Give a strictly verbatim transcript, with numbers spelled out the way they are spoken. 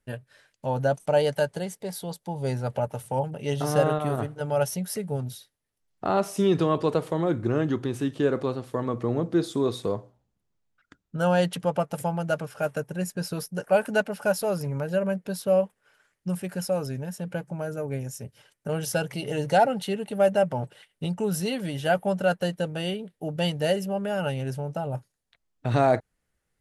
É. Ó, dá pra ir até três pessoas por vez na plataforma e eles disseram que o vídeo Ah, demora cinco segundos. ah, sim, então é uma plataforma grande. Eu pensei que era plataforma para uma pessoa só. Não é tipo a plataforma dá pra ficar até três pessoas. Dá- Claro que dá pra ficar sozinho, mas geralmente o pessoal não fica sozinho, né? Sempre é com mais alguém assim. Então eles disseram que eles garantiram que vai dar bom. Inclusive, já contratei também o Ben dez e o Homem-Aranha, eles vão estar lá.